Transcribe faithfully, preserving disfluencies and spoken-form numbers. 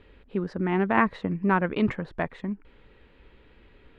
He was a man of action, not of introspection.